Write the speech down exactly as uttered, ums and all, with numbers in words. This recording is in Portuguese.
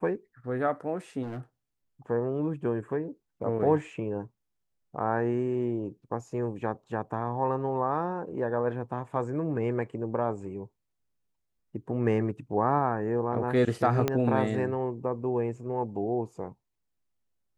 Foi? Foi Japão ou China? Foi um dos dois, foi? Japão ou Foi. China. Aí, tipo assim, eu já, já tava rolando lá e a galera já tava fazendo meme aqui no Brasil. Tipo meme, tipo, ah, eu lá É o na que eles estavam China comendo. trazendo da doença numa bolsa.